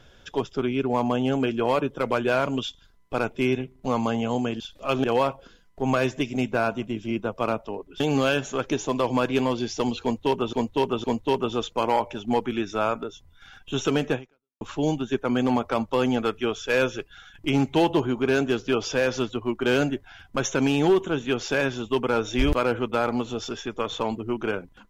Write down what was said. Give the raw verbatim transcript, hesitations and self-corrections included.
construir um amanhã melhor e trabalharmos para ter um amanhã melhor, com mais dignidade de vida para todos. E não é a questão da Romaria, nós estamos com todas, com todas, com todas as paróquias mobilizadas, justamente arrecadando fundos e também numa campanha da Diocese, em todo o Rio Grande, as dioceses do Rio Grande, mas também em outras dioceses do Brasil, para ajudarmos essa situação do Rio Grande.